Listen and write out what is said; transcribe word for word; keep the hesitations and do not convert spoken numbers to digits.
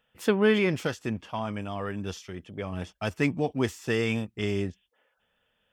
It's a really interesting time in our industry, to be honest. I think what we're seeing is